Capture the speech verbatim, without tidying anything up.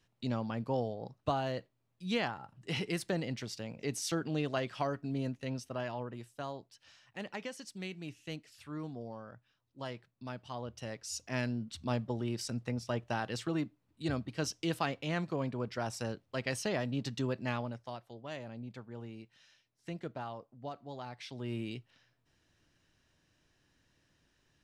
you know, my goal. But yeah, it's been interesting. It's certainly like hardened me in things that I already felt. And I guess it's made me think through more like my politics and my beliefs and things like that. It's really, you know, because if I am going to address it, like I say, I need to do it now in a thoughtful way. And I need to really think about what will actually